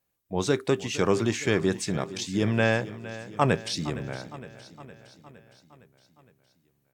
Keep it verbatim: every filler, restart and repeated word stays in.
Mozek totiž rozlišuje věci na příjemné a nepříjemné.